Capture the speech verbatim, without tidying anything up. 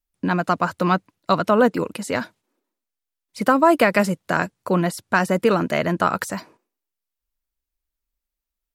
nämä tapahtumat ovat olleet julkisia. Sitä on vaikea käsittää, kunnes pääsee tilanteiden taakse.